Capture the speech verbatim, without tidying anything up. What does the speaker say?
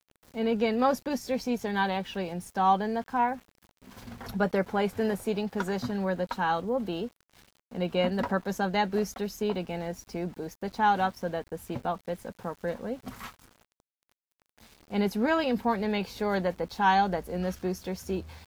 And again, most booster seats are not actually installed in the car, but they're placed in the seating position where the child will be. And again, the purpose of that booster seat, again, is to boost the child up so that the seatbelt fits appropriately. And it's really important to make sure that the child that's in this booster seat